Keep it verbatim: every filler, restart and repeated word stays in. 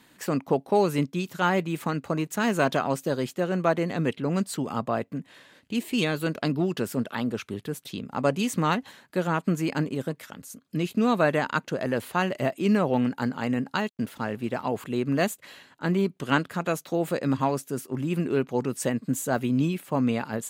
und Coco sind die drei, die von Polizeiseite aus der Richterin bei den Ermittlungen zuarbeiten. Die vier sind ein gutes und eingespieltes Team. Aber diesmal geraten sie an ihre Grenzen. Nicht nur, weil der aktuelle Fall Erinnerungen an einen alten Fall wieder aufleben lässt, an die Brandkatastrophe im Haus des Olivenölproduzenten Savigny vor mehr als